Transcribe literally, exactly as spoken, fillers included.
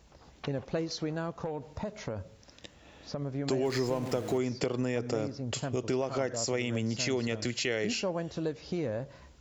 Тоже вам такой интернета, ты лагать своими ничего не отвечаешь.